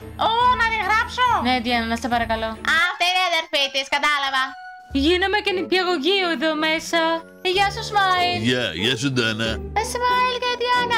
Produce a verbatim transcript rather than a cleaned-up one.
Ω, να τη γράψω. Ναι, Διάννα, να σε παρακαλώ. Α, αυτή είναι η αδερφή της, κατάλαβα. Γίναμε και νηπιαγωγείο εδώ μέσα. Γεια σου, Σμάιλ. Γεια, γεια σου, Ντάνα. Σμάιλ και Διάννα,